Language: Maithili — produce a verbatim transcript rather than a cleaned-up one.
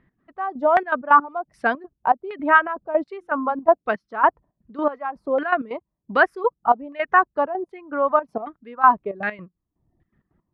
पिता जॉन अब्राहमक संग अति ध्यानाकर्षी संबंधक पश्चात दू हजार सोलह मे बसु अभिनेता करण सिंह ग्रोवर सँ विवाह कयलनि।